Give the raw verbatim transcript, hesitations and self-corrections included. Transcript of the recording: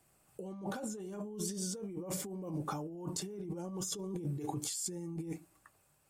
Omukazi eyabuuzizza bye bafumba mu kawooteri baamusongedde ku kisenge.